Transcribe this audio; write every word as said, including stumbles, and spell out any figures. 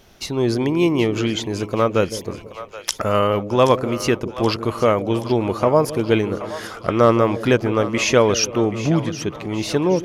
Внесено изменения в жилищное законодательство. Глава комитета по ЖКХ Госдумы Хованская Галина, она нам клятвенно обещала, что будет все-таки внесено.